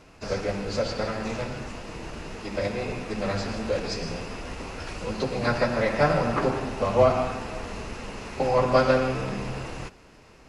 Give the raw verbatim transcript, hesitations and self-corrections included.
Sebagian besar sekarang ini kan kita ini generasi muda di sini. Untuk mengingatkan mereka untuk bahwa pengorbanan